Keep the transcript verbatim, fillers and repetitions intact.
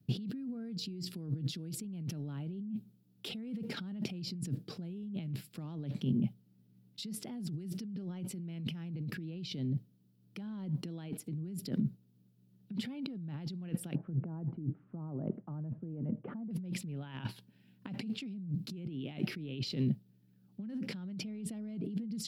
Hebrew words used for rejoicing and delighting carry the connotations of playing and frolicking. Just as wisdom delights in mankind and creation, God delights in wisdom. I'm trying to imagine what it's like for God to frolic, honestly, and it kind of makes me laugh. I picture him giddy at creation. One of the commentaries I read even described